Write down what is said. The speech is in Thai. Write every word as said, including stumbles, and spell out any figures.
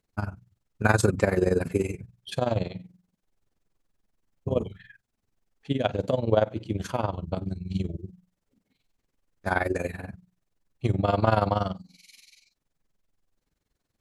อ่าน่าสนใจเลยล่ะพี่ใช่โอ้วันพี่อาจจะต้องแวะไปกินข้าวก่อนแป๊บหนึ่งหิวได้เลยฮะหิวมาม่ามาก